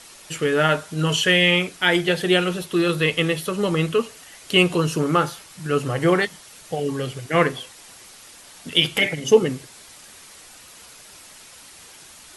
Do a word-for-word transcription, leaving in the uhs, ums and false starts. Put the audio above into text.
su edad. No sé, ahí ya serían los estudios de en estos momentos quién consume más, los mayores o los menores y qué consumen.